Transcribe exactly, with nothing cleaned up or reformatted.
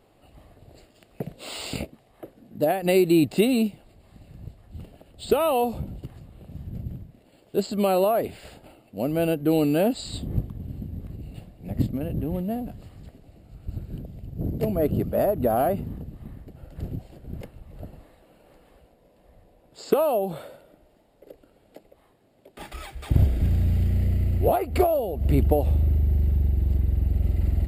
That and A D T. So, this is my life. One minute doing this, next minute doing that. Don't make you a bad guy. So, white gold, people.